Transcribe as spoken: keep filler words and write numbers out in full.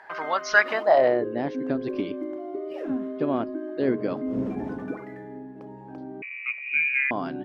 For one second, and Nash becomes a key. Come on, there we go. Come on.